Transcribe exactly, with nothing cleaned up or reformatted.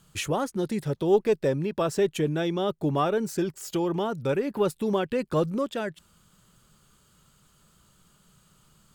વિશ્વાસ નથી થતો કે તેમની પાસે ચેન્નઈમાં કુમારન સિલ્ક્સ સ્ટોરમાં દરેક વસ્તુ માટે કદનો ચાર્ટ છે.